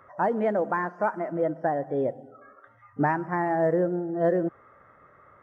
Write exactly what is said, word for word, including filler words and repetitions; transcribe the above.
ấy miền ở ba sọ này miền sài tiệt mà tham rương rương